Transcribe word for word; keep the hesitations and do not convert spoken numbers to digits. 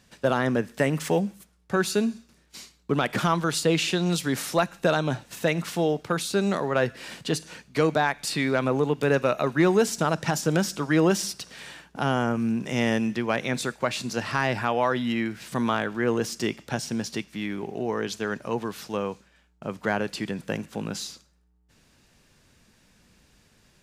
that I am a thankful person? Would my conversations reflect that I'm a thankful person? Or would I just go back to, I'm a little bit of a, a realist, not a pessimist, a realist? Um, and do I answer questions of, hi, how are you, from my realistic, pessimistic view? Or is there an overflow of gratitude and thankfulness?